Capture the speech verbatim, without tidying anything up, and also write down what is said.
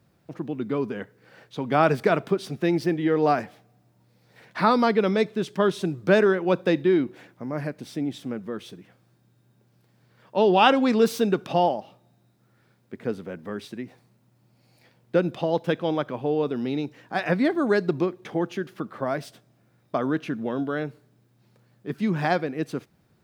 comfortable to go there. So God has got to put some things into your life. How am I going to make this person better at what they do? I might have to send you some adversity. Oh, why do we listen to Paul? Because of adversity. Doesn't Paul take on like a whole other meaning? I, have you ever read the book Tortured for Christ by Richard Wurmbrand? If you haven't, it's a